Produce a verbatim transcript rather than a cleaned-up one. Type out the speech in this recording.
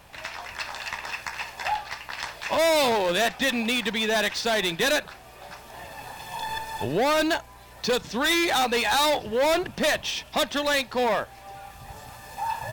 Oh, that didn't need to be that exciting, did it? One to three on the out one pitch. Hunter Lane Corps.